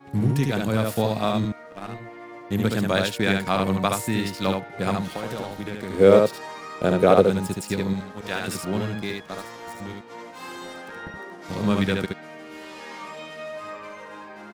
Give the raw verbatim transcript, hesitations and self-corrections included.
mutig an euer Vorhaben ran. Nehmt euch ein Beispiel an Karol und Basti. Ich glaube, wir haben heute auch wieder gehört, ähm, gerade wenn es jetzt hier um modernes Wohnen geht, was ist möglich. Auch immer wieder